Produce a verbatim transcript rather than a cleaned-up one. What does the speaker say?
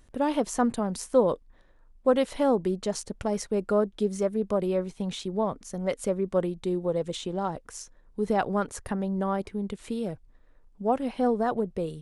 But I have sometimes thought, what if hell be just a place where God gives everybody everything she wants and lets everybody do whatever she likes, without once coming nigh to interfere? What a hell that would be!